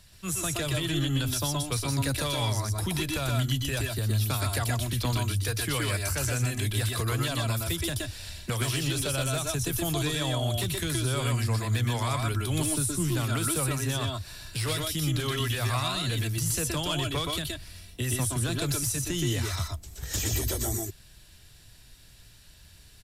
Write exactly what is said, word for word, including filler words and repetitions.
cinq avril mille neuf cent soixante-quatorze, un coup d'État militaire qui a mis fin à quarante-huit ans de dictature et à treize années de guerre coloniale en Afrique. Le régime de Salazar s'est effondré en quelques heures, une journée mémorable dont se souvient le Cerisien Joaquim de Oliveira. Il avait dix-sept ans à l'époque et il s'en souvient comme si c'était hier.